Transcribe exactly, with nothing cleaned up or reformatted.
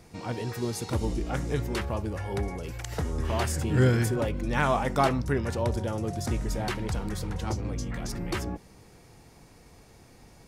I've influenced a couple of, I've influenced probably the whole like cross team really? to like now I got them pretty much all to download the Sneakers app. Anytime there's someone dropping, like, you guys can make some